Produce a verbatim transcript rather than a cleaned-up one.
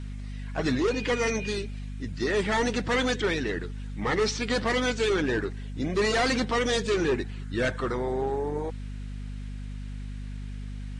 అది లేని కదానికి ఈ దేహానికి పరిమితం లేడు, మనస్సుకి పరిమితం లేడు, ఇంద్రియాలకి పరిమితం లేడు, ఎక్కడో